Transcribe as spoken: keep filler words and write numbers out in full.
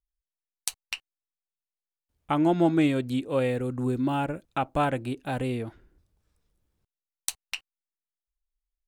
Ang'o momiyo ji ohero dwe mar apar gi ariyo